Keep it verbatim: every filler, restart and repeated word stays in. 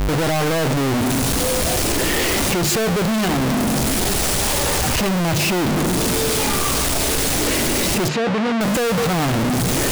that I love you. He said to him, tend my sheep. He said to him the third time,